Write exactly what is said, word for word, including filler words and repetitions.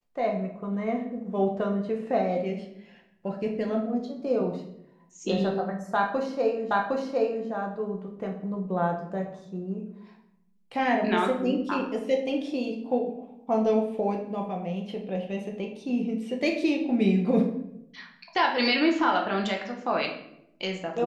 térmico, né? Voltando de férias. Porque, pelo amor de Deus, eu já estava de Sim. saco cheio, saco cheio já do, do tempo nublado daqui. Cara, você Nossa, tem nem que, fala. você tem que ir co- quando eu for novamente para as vezes, você tem que ir, você tem que ir comigo. Tá, primeiro me fala pra onde é que tu foi.